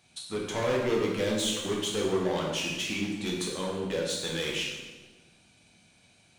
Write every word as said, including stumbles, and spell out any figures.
The target against which they were launched achieved its own destination.